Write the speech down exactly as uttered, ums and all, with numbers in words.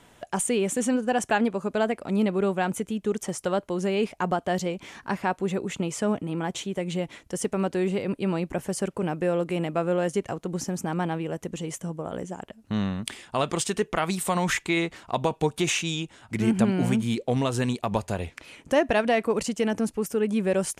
Asi, jestli jsem to teda správně pochopila, tak oni nebudou v rámci té tour cestovat, pouze jejich abataři a chápu, že už nejsou nejmladší, takže to si pamatuju, že i, i moji profesorku na biologii nebavilo jezdit autobusem s náma na výlety, protože jí z toho bolely záda. Hmm, ale prostě ty praví fanoušky ABBA potěší, kdy mm-hmm. tam uvidí omlazený avatary. To je pravda, jako určitě na tom spoustu lidí vyrostlo